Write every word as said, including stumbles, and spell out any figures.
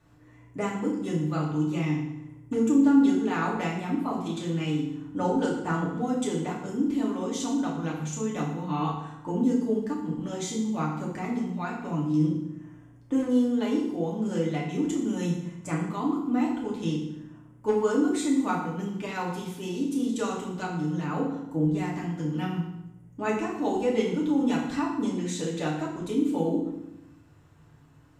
Đang bước dần vào tuổi già, nhiều trung tâm dưỡng lão đã nhắm vào thị trường này, nỗ lực tạo một môi trường đáp ứng theo lối sống độc lập và sôi động của họ, cũng như cung cấp một nơi sinh hoạt theo cá nhân hóa toàn diện. Tuy nhiên, lấy của người lại biếu cho người, chẳng có mất mát thua thiệt. Cùng với mức sinh hoạt được nâng cao, chi phí chi cho trung tâm dưỡng lão cũng gia tăng từng năm. Ngoài các hộ gia đình có thu nhập thấp nhận được sự trợ cấp của chính phủ,